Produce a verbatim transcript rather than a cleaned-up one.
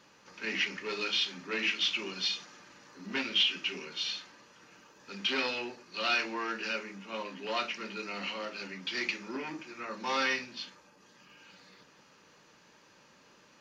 patient with us and gracious to us and minister to us, until thy word, having found lodgment in our heart, having taken root in our minds,